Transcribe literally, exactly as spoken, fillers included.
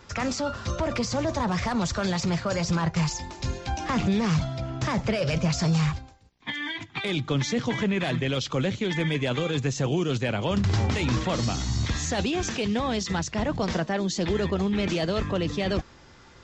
Descanso porque solo trabajamos con las mejores marcas. Aznar, atrévete a soñar. El Consejo General de los Colegios de Mediadores de Seguros de Aragón te informa. ¿Sabías que no es más caro contratar un seguro con un mediador colegiado